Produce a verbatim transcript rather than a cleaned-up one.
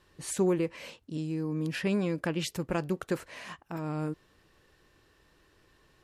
соли и уменьшению количества продуктов